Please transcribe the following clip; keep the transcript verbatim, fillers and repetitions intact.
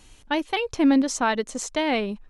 I thanked him and decided to stay.